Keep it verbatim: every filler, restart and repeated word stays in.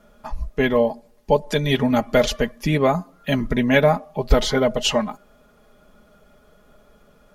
però pot tenir una perspectiva en primera o tercera persona.